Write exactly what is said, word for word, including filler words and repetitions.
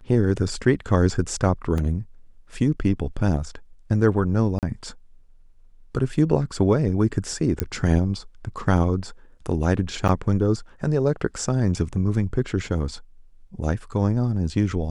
Here the streetcars had stopped running, few people passed, and there were no lights. But a few blocks away we could see the trams, the crowds, the lighted shop windows, and the electric signs of the moving picture shows. Life going on as usual.